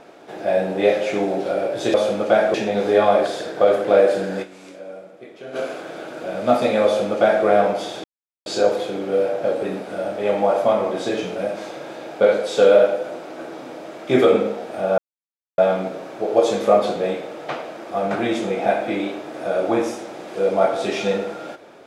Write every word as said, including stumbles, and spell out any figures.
And the actual uh, position from the back, positioning of the eyes, both players in the uh, picture. Uh, nothing else from the background itself to uh, help in, uh, me on my final decision there. But uh, given uh, um, what's in front of me, I'm reasonably happy uh, with uh, my positioning.